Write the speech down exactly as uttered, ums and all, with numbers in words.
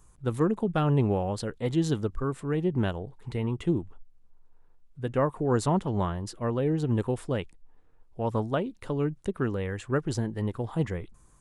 The vertical bounding walls are edges of the perforated metal containing tube. The dark horizontal lines are layers of nickel flake, while the light-colored thicker layers represent the nickel hydrate.